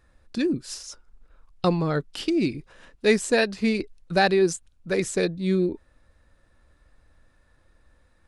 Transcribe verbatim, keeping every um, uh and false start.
Deuce. A marquis. They said he... That is, they said you...